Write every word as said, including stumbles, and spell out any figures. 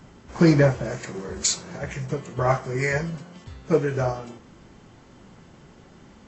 cleaned up afterwards. I can put the broccoli in, put it on